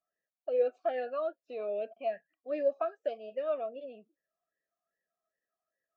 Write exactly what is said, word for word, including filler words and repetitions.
哎呦，猜了那么久，我的天，我以为我放生你这么容易，你